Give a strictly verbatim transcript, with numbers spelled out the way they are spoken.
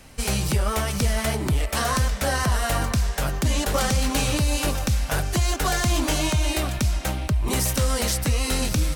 Ее я не отдам, а ты пойми, а ты пойми, не стоишь ты